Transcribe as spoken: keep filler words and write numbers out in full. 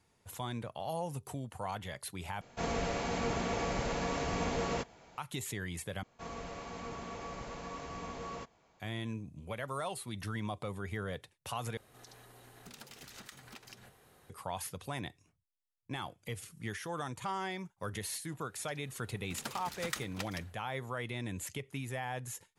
fund all the cool projects we have. Docuseries that I'm and whatever else we dream up over here at Positive across the planet. Now, if you're short on time or just super excited for today's topic and want to dive right in and skip these ads,